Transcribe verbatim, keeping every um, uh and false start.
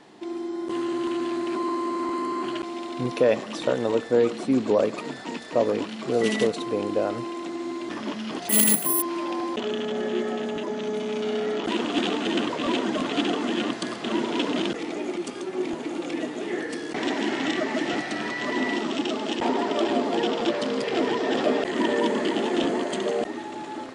Okay, it's starting to look very cube-like. Probably really close to being done.